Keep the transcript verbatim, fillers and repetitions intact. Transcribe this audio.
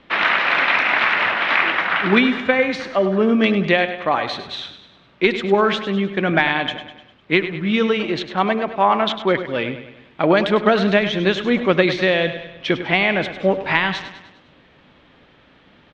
We face a looming debt crisis. It's worse than you can imagine. It really is coming upon us quickly. I went to a presentation this week where they said Japan has passed